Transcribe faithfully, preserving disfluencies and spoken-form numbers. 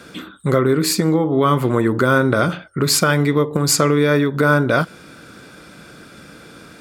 nga lwe lusinga obuwanvu mu Uganda lusangibwa ku nsalo ya Uganda